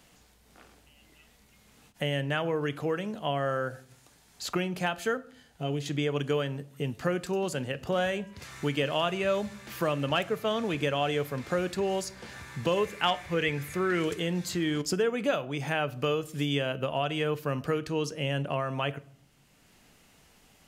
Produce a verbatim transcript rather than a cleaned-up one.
And now we're recording our screen capture. Uh, we should be able to go in, in Pro Tools and hit play. We get audio from the microphone. We get audio from Pro Tools, both outputting through into... So there we go. We have both the, uh, the audio from Pro Tools and our micro...